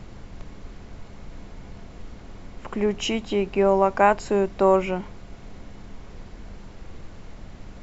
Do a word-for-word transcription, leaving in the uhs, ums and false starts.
включите геолокацию тоже